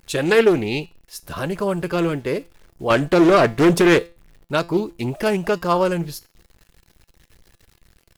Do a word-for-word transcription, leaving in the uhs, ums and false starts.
చెన్నైలోని స్థానిక వంటకాలు అంటే వంటల్లో అడ్వెంచరే. నాకు ఇంకా ఇంకా కావాలనిపిస్తుంది.